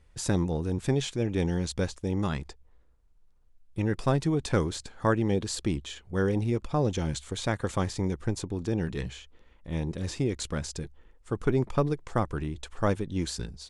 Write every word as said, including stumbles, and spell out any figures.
assembled and finished their dinner as best they might. In reply to a toast, Hardy made a speech wherein he apologized for sacrificing the principal dinner dish, and, as he expressed it, for putting public property to private uses.